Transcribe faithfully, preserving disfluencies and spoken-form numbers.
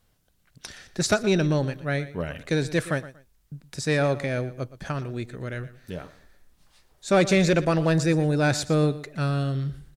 To stop me in a moment, right? Right. Because it's different to say, oh, okay, a, a pound a week or whatever. Yeah. So I changed it up on Wednesday when we last spoke. Um,